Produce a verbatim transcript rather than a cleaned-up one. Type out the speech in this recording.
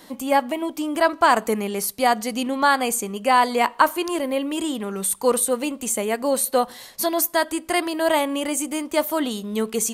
avvenuti in gran parte nelle spiagge di Numana e Senigallia, a finire nel mirino lo scorso ventisei agosto, sono stati tre minorenni residenti a Foligno che si